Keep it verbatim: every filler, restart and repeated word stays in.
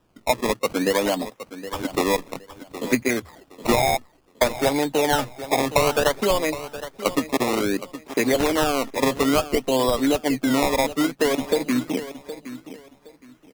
otro atender vayamos. Así que ya parcialmente hemos comenzado operaciones, así que sería bueno recordar que todavía continúa gratuito el servicio.